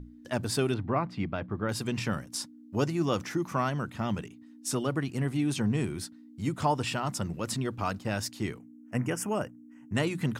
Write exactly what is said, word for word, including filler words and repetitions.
Episode is brought to you by Progressive Insurance. Whether you love true crime or comedy, celebrity interviews or news, you call the shots on what's in your podcast queue. And guess what? Now you can